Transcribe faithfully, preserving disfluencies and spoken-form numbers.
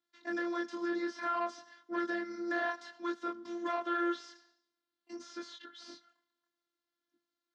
and they went to Lydia's house, where they met with the brothers and sisters.